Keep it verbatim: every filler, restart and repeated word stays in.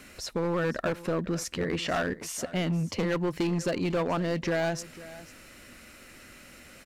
forward are filled with scary sharks and terrible things that you don't want to address.